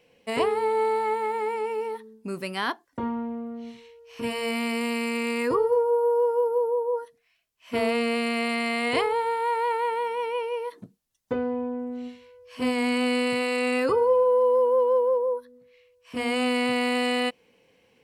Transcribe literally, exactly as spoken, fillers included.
Hey, moving up. Hey, ooh, hey, hey, ooh, hey.